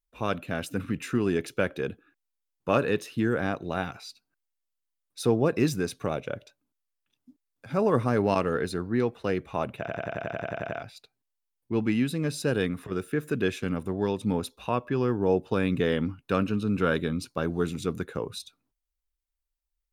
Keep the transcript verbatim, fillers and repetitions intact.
podcast than we truly expected, but it's here at last. So what is this project? Hell or High Water is a real play podcast. We'll be using a setting for the fifth edition of the world's most popular role-playing game, Dungeons and Dragons by Wizards of the Coast.